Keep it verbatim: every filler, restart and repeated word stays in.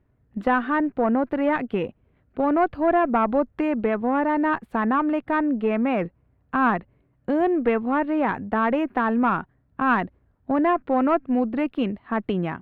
ᱡᱟᱦᱟᱱ ᱯᱚᱱᱚᱛ ᱨᱮᱭᱟᱜ ᱜᱮ ᱯᱚᱱᱚᱛ ᱦᱚᱨᱟ ᱵᱟᱵᱚᱫ ᱛᱮ ᱵᱮᱣᱦᱟᱨᱟᱱᱟᱜ ᱥᱟᱱᱟᱢ ᱞᱮᱠᱟᱱ ᱜᱮᱢᱮᱨ ᱟᱨ ᱟᱹᱱ ᱵᱮᱣᱦᱟᱨ ᱨᱮᱭᱟᱜ ᱫᱟᱲᱮ ᱛᱟᱞᱢᱟ ᱟᱨ ᱚᱱᱟ ᱯᱚᱱᱚᱛ ᱢᱩᱫᱽᱨᱮ ᱠᱤᱱ ᱦᱟᱹᱴᱤᱧᱟ ᱾